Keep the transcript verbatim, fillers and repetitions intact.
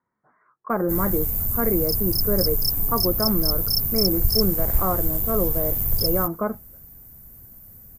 Karl Madis, Harri ja Tiit Kõrvik, Agu Tammeorg, Meelis Pundler, Aarne Saluveer ja Jaan Karp.